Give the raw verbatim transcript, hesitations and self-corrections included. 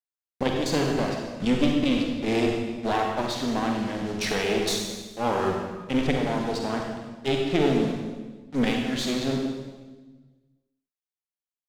Like you said with us, you get these big blockbuster monumental trades or anything along those lines, it can make your season